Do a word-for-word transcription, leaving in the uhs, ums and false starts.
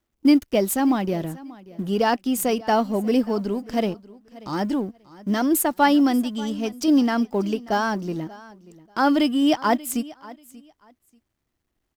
ನಿಂತ್ ಕೆಲ್ಸಾ ಮಾಡ್ಯಾರ. ಗಿರಾಕಿ ಸೈತ ಹೊಗಳಿ ಹೋದ್ರು ಖರೇ ಆದ್ರೂ ನಮ್ ಸಫಾಯಿ ಮಂದಿಗಿ ಹೆಚ್ಚಿನ್ ಇನಾಮ್ ಕೊಡ್ಲಿಕ್ಕ ಆಗ್ಲಿಲ್ಲ. ಅವ್ರಿಗಿ ಅದ್ ಸಿ